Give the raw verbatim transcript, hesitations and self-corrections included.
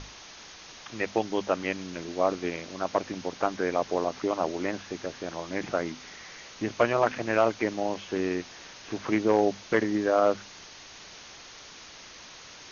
me pongo también en el lugar de una parte importante de la población abulense, castellanoleonesa y, y española en general, que hemos eh, sufrido pérdidas